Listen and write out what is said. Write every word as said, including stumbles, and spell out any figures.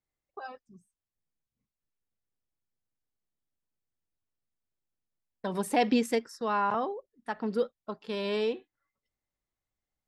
Quantos? Então você é bissexual, tá com du... Ok.